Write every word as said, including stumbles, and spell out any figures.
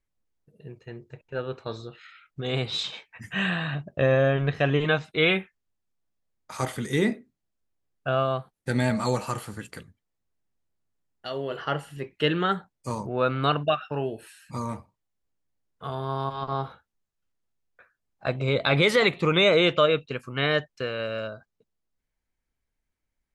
انت انت كده بتهزر. ماشي. آه نخلينا في ايه. حرف الايه. اه. تمام، اول حرف في الكلمة. اول حرف في الكلمة. اه. ومن اربع حروف. اه. اه. أجه... اجهزة الكترونية ايه؟ طيب تليفونات آه